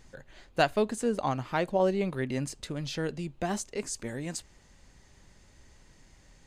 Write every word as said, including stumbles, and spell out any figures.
that focuses on high quality ingredients to ensure the best experience.